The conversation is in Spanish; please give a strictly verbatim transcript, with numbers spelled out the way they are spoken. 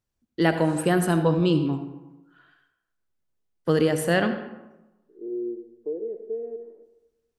La confianza en vos mismo. ¿Podría ser? Eh, podría ser.